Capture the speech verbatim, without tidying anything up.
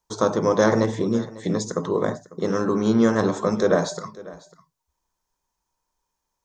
state moderne fini- finestrature in alluminio nella fronte destra.